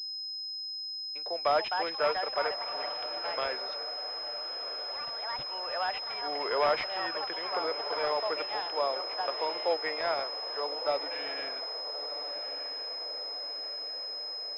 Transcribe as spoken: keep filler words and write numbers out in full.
Em combate, torre de dados atrapalha muito mais. Assim. Eu acho que o, eu acho que não tem nenhum problema quando é uma coisa pontual. Tipo, tá falando com alguém, ah, joga um dado de